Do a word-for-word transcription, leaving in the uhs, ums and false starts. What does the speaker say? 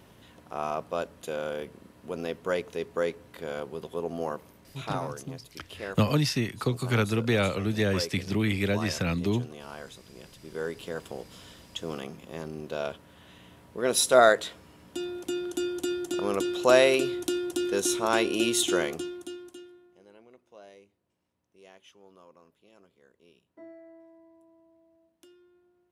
uh, but uh, when they break, they break uh, with a little more power. And you have to be careful. No, oni si koľkokrát robia ľudia aj z tých druhých radí srandu. You have to be very careful tuning. And uh, we're going to start. I'm going to play this high E string, and then I'm going to play the actual note on the piano here, E.